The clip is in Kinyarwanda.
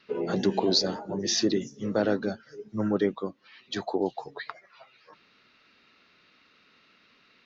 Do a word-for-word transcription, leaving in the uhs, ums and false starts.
adukuza mu Misiri imbaraga n'umurego by'ukuboko kwe.